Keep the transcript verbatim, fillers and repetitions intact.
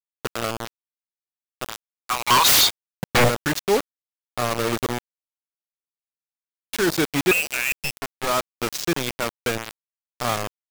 loss in a preschool. Um, it was a sure that he didn't throughout the city have been um,